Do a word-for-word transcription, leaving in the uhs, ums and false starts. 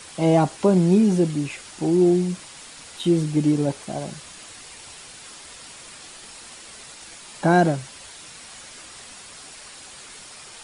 É a Panisa, bicho. Putz grila, cara. Cara.